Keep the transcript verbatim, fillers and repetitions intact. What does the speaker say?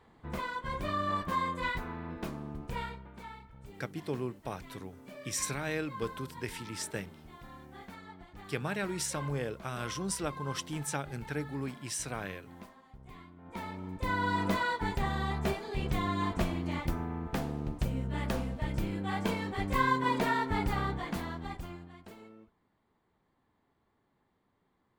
Capitolul patru. Israel bătut de filisteni. Chemarea lui Samuel a ajuns la cunoștința întregului Israel.